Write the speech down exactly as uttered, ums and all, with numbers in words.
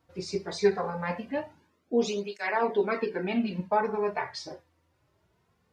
participació telemàtica us indicarà automàticament l'import de la taxa.